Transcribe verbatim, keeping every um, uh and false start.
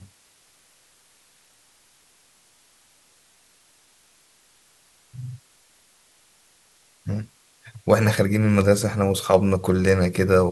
مم. واحنا خارجين من المدرسة احنا واصحابنا كلنا كده